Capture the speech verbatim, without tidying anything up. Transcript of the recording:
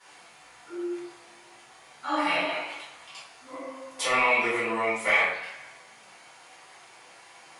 Okay. Turn on living room fan.